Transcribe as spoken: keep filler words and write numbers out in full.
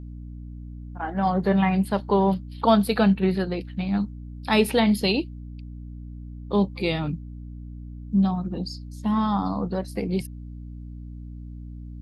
Northern lines आपको कौन सी country से देखनी है? आइसलैंड से ही? ओके। नॉर्वे। हाँ, उधर से भी।